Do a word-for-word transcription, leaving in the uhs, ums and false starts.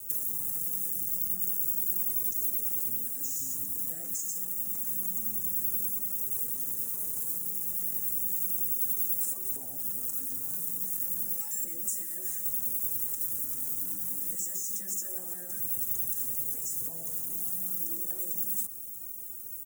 Next. Football. Vintiv. This is just another baseball. I mean,